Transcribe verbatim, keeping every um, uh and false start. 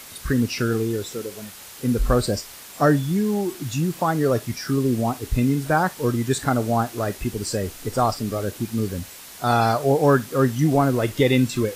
prematurely or sort of when it's in the process. Are you, do you find you're like, you truly want opinions back, or do you just kind of want like people to say, it's awesome, brother, keep moving? Uh, or, or, or you want to like get into it